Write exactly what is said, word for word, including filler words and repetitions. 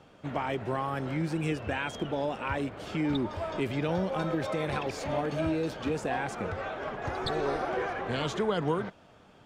By Bron, using his basketball I Q. If you don't understand how smart he is, just ask him. Pass to Edward.